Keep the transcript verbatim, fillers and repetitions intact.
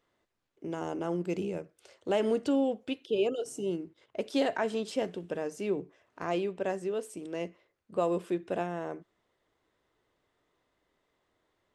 Na na Hungria. Lá é muito pequeno, assim. É que a a gente é do Brasil, aí o Brasil, assim, né? Igual eu fui pra.